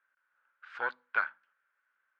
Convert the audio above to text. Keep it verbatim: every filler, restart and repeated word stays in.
Fotta.